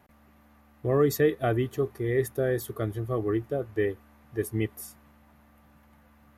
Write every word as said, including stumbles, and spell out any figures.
Morrissey ha dicho que esta es su canción favorita de The Smiths.